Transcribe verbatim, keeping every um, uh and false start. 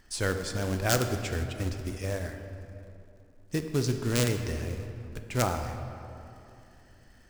Service, I went out of the church into the air. It was a grey day, but dry.